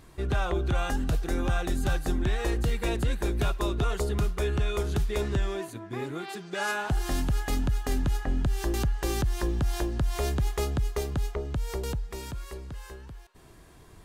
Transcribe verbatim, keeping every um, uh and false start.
И до утра отрывались от земли, тихо-тихо капал дождь, и мы были уже пьяны. Ой, заберу тебя.